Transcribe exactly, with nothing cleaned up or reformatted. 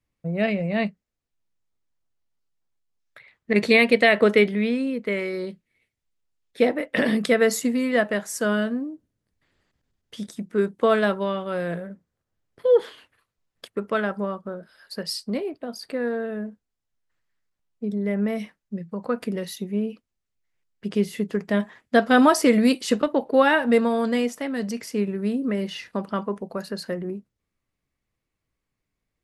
Aïe, aïe, aïe, aïe. Le client qui était à côté de lui était qui avait qui avait suivi la personne, puis qui peut pas l'avoir euh, qui peut pas l'avoir euh, assassiné parce que il l'aimait. Mais pourquoi qu'il l'a suivi? Puis qu'il le suit tout le temps. D'après moi, c'est lui. Je sais pas pourquoi, mais mon instinct me dit que c'est lui, mais je comprends pas pourquoi ce serait lui.